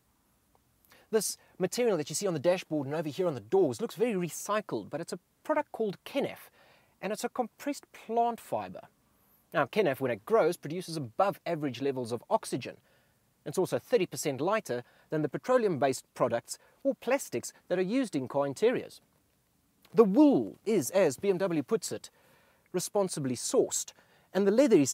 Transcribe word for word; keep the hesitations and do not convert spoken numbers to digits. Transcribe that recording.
This material that you see on the dashboard and over here on the doors looks very recycled, but it's a product called Kenaf, and it's a compressed plant fiber. Now, Kenaf, when it grows, produces above average levels of oxygen. It's also thirty percent lighter than the petroleum-based products or plastics that are used in car interiors. The wool is, as B M W puts it, responsibly sourced, and the leather is